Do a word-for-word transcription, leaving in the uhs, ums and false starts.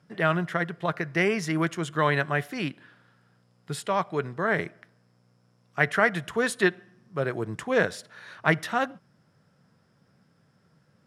down and tried to pluck a daisy which was growing at my feet. The stalk wouldn't break. I tried to twist it, but it wouldn't twist. I tugged